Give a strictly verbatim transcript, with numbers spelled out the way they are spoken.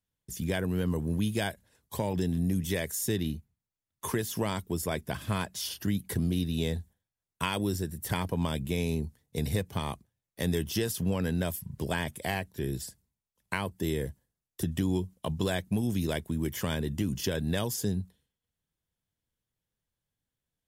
You got to remember, when we got called into New Jack City, Chris Rock was like the hot street comedian. I was at the top of my game in hip-hop, and there just weren't enough black actors out there to do a black movie like we were trying to do. Judd Nelson